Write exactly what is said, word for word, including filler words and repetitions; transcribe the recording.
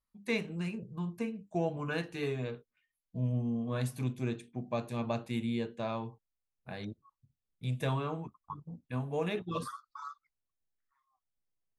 Não tem, nem, não tem como, né, ter um- uma estrutura, tipo, para ter uma bateria e tal. Aí, então é um, é um bom negócio.